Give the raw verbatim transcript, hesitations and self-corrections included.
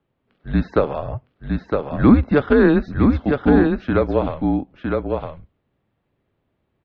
לשרה, לשרה, לא התייחס, לא התייחס של אברהם, של אברהם.